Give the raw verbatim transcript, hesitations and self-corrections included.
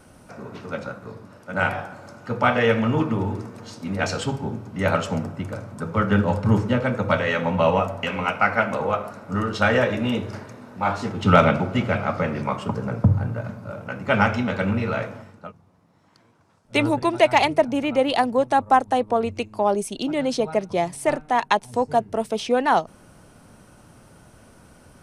Itu kan satu. Nah, kepada yang menuduh, ini asas hukum, dia harus membuktikan. The burden of proof-nya kan kepada yang membawa, yang mengatakan bahwa menurut saya ini masih kecurangan. Buktikan apa yang dimaksud dengan Anda. Nanti kan hakim akan menilai. Tim hukum T K N terdiri dari anggota Partai Politik Koalisi Indonesia Kerja serta advokat profesional.